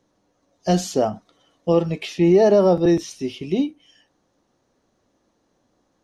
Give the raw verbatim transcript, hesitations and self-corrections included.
Ass-a, ur nekfi ara abrid s tikli.